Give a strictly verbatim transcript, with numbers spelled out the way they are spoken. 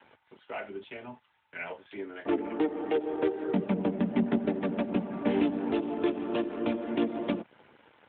subscribe to the channel, and I hope to see you in the next video.